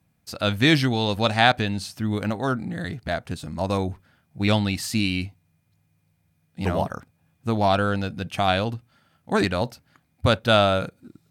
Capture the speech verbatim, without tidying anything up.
a visual of what happens through an ordinary baptism, although we only see you the know, water. The water and the, the child or the adult. But uh,